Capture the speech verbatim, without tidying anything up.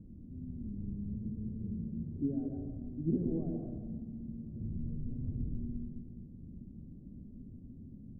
Yeah, you did what?